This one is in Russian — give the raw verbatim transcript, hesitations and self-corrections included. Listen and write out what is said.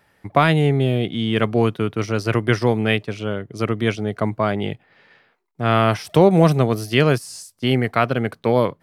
компаниями и работают уже за рубежом на эти же зарубежные компании. А, Что можно вот сделать с теми кадрами, кто